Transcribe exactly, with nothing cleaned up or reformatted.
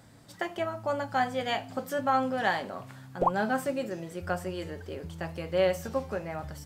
着丈はこんな感じで骨盤ぐらいのあの長すぎず短すぎずっていう着丈ですごくね私